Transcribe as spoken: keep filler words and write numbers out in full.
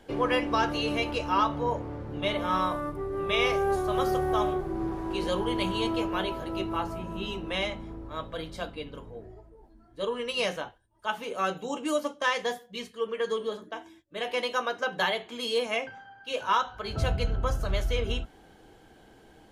Important बात यह है कि आप मैं आ, मैं समझ सकता हूँ कि जरूरी नहीं है कि हमारे घर के पास ही मैं परीक्षा केंद्र हो, जरूरी नहीं है ऐसा, काफी आ, दूर भी हो सकता है, दस बीस किलोमीटर दूर भी हो सकता है। मेरा कहने का मतलब डायरेक्टली ये है कि आप परीक्षा केंद्र पर समय से ही